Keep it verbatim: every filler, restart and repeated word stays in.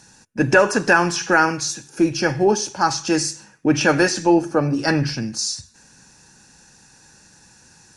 The Delta Downs grounds feature horse pastures which are visible from the entrance.